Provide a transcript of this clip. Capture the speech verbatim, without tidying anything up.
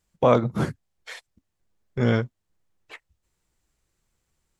Pago. É.